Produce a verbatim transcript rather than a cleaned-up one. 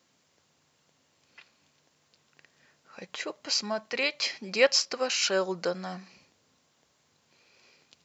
хочу посмотреть детство шелдона